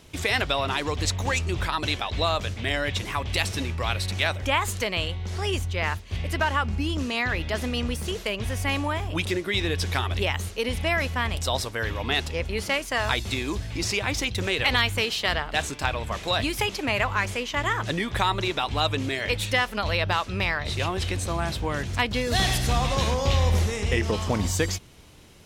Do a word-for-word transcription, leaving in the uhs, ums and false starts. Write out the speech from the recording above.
Annabelle and I wrote this great new comedy about love and marriage and how destiny brought us together. Destiny? Please, Jeff. It's about how being married doesn't mean we see things the same way. We can agree that it's a comedy. Yes, it is very funny. It's also very romantic. If you say so. I do. You see, I say tomato. And I say shut up. That's the title of our play. You say tomato, I say shut up. A new comedy about love and marriage. It's definitely about marriage. She always gets the last word. I do. Let's call the whole thing. April twenty-sixth.